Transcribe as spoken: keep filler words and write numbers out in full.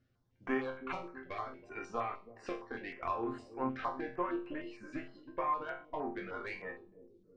Der Kalkwart sah zottelig aus und hatte deutlich sichtbare Augenringe.